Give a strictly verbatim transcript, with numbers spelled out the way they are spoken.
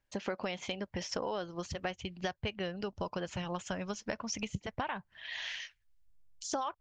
você for conhecendo pessoas, você vai se desapegando um pouco dessa relação e você vai conseguir se separar. Só